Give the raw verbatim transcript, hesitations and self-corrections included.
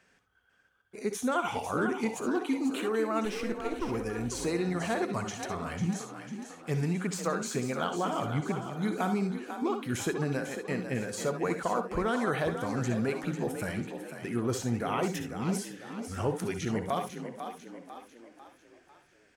It's not hard. It's, look, you can carry around a sheet of paper with it and say it in your head a bunch of times, and then you could start singing it out loud. You could, you, I mean, look, you're sitting in a, in, in a subway car, put on your headphones and make people think that you're listening to iTunes, and hopefully Jimmy Buffett.